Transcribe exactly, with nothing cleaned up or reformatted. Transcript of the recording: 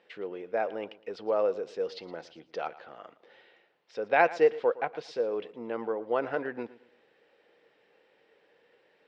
truly. That link as well as at sales team rescue dot com. So that's it for episode number one hundred